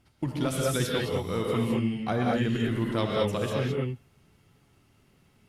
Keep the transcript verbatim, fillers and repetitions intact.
Und lass es vielleicht noch äh, von, von allen, die hier mitgewirkt haben, zeichnen können.